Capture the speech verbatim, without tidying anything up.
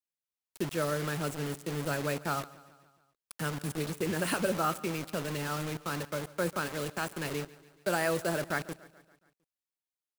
to Joe, my husband, as soon as I wake up, because um, we're just in that habit of asking each other now, and we find it both, both find it really fascinating. But I also had a practice